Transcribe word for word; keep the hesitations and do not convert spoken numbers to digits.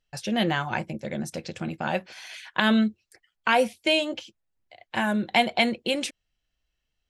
question, and now I think they're going to stick to twenty-five. Um, I think, um, and and in